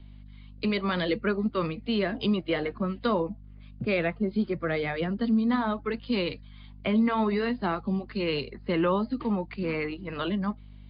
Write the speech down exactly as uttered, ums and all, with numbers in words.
Y mi hermana le preguntó a mi tía, y mi tía le contó que era que sí, que por allá habían terminado porque el novio estaba como que celoso, como que diciéndole no,